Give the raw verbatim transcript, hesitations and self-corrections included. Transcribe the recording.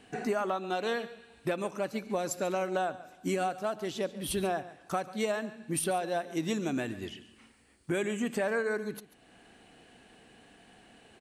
ettiği alanları demokratik vasıtalarla ihata teşebbüsüne katiyen müsaade edilmemelidir. Bölücü terör örgütü